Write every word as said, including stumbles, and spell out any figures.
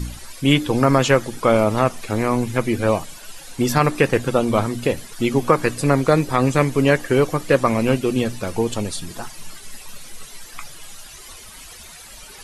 미 동남아시아 국가연합 경영협의회와 미 산업계 대표단과 함께 미국과 베트남 간 방산 분야 교역 확대 방안을 논의했다고 전했습니다.